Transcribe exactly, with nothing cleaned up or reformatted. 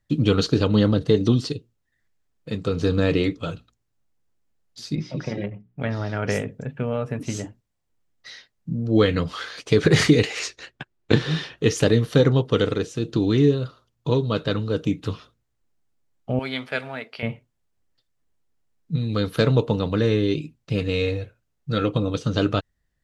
Yo no es que sea muy amante del dulce, entonces me daría igual. Sí, sí, Ok, sí. bueno, bueno, breve, estuvo sencilla. Bueno, ¿qué prefieres? ¿Estar enfermo por el resto de tu vida o matar un gatito? Uy, ¿enfermo de qué? Mm, enfermo, pongámosle tener, no lo pongamos tan salvaje.